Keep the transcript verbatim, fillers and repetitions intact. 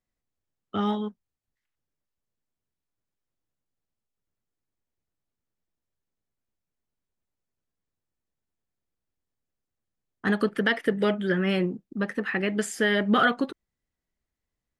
اه. انا كنت بكتب برضو زمان، بكتب حاجات، بس بقرا كتب